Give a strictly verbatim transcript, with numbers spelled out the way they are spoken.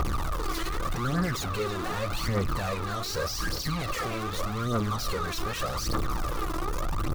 In order to get an accurate diagnosis, see a trained neuromuscular specialist.